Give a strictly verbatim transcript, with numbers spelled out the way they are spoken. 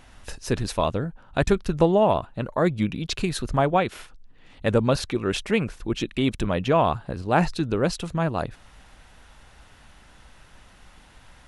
said his father, I took to the law, and argued each case with my wife, and the muscular strength which it gave to my jaw has lasted the rest of my life.